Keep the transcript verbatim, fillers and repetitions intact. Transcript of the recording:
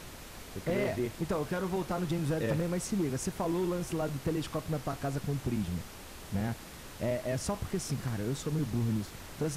Eu é, ver. Então, eu quero voltar no James Webb é. também, mas se liga, você falou o lance lá do telescópio na tua casa com o prisma, né? É, é só porque assim, cara, eu sou meio burro nisso. Então,